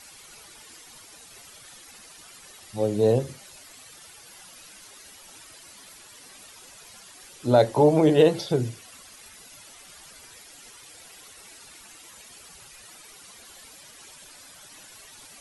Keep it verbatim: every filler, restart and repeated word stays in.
Muy bien. La Q, muy bien.